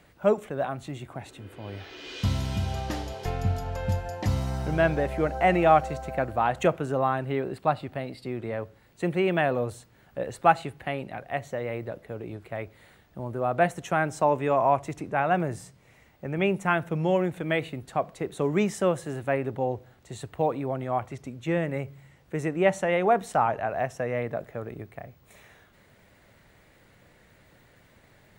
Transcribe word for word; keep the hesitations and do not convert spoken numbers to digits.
Hopefully that answers your question for you. Remember, if you want any artistic advice, drop us a line here at the Splashy Paint Studio. Simply email us at splashyofpaint at s a a dot co dot u k and we'll do our best to try and solve your artistic dilemmas. In the meantime, for more information, top tips or resources available to support you on your artistic journey, visit the S A A website at s a a dot co dot u k.